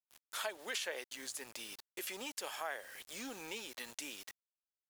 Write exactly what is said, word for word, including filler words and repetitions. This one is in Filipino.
I wish I had used Indeed. If you need to hire, you need Indeed.